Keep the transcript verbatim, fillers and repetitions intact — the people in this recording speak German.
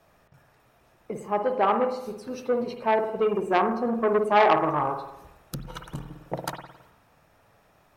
Es hatte damit die Zuständigkeit für den gesamten Polizeiapparat.